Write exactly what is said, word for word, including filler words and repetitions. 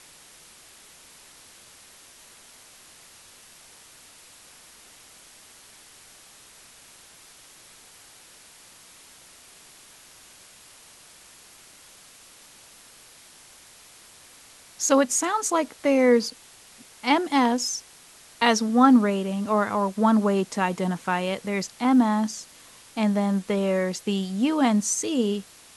So it sounds like there's M S as one rating or, or one way to identify it. There's M S, and then there's the U N C